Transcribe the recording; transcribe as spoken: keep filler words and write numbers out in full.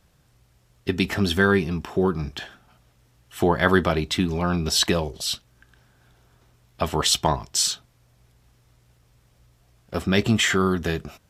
it becomes very important for everybody to learn the skills of response, of making sure that